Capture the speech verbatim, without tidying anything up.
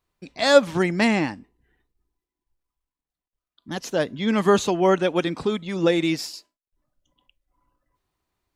every man. That's the universal word that would include you ladies.